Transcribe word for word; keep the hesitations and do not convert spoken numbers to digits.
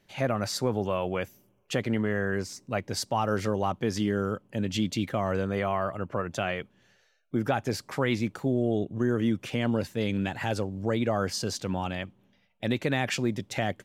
head on a swivel, though, with checking your mirrors. Like, the spotters are a lot busier in a G T car than they are on a prototype. We've got this crazy cool rear view camera thing that has a radar system on it, and it can actually detect